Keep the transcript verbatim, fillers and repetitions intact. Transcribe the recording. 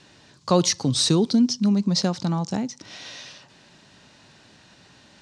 Coach consultant noem ik mezelf dan altijd.